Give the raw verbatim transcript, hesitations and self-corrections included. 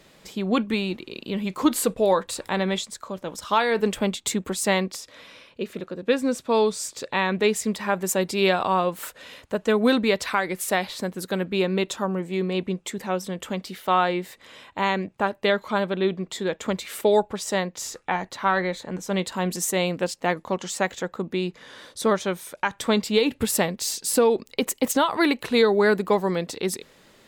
He would be, you know, he could support an emissions cut that was higher than twenty-two percent. If you look at the Business Post, um, they seem to have this idea of that there will be a target set, that there's going to be a midterm review maybe in two thousand twenty-five, and um, that they're kind of alluding to a twenty-four percent uh, target, and the Sunday Times is saying that the agriculture sector could be sort of at twenty-eight percent. So it's it's not really clear where the government is